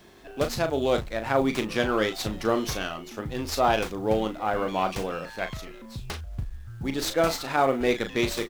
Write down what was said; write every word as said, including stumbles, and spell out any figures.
Let's have a look at how we can generate some drum sounds from inside of the Roland I R A modular effects units. We discussed how to make a basic